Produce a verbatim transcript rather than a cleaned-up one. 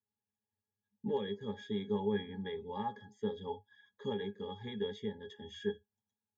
莫雷特是一个位于美国阿肯色州克雷格黑德县的城市。